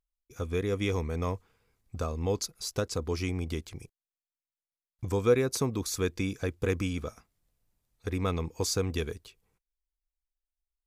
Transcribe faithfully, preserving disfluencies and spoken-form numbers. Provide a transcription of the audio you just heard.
a veria v jeho meno, dal moc stať sa Božími deťmi. Vo veriacom Duch Svätý aj prebýva. Rimanom osem deväť.